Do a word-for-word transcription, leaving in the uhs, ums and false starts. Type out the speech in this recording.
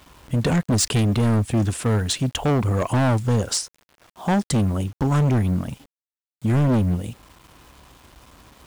and darkness came down through the firs, he told her all this, haltingly, blunderingly, yearningly.